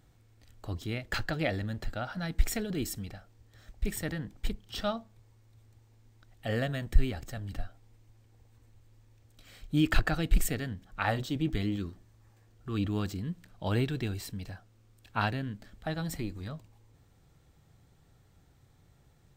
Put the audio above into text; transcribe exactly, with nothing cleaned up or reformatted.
거기에 각각의 엘리멘트가 하나의 픽셀로 되어 있습니다. 픽셀은 픽처 엘리멘트의 약자입니다. 이 각각의 픽셀은 알지비 밸류로 이루어진 어레이로 되어 있습니다. R은 빨강색이고요.